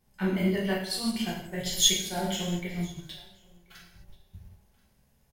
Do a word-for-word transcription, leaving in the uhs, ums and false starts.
Am Ende bleibt es unklar, welches Schicksal Joey genommen hat.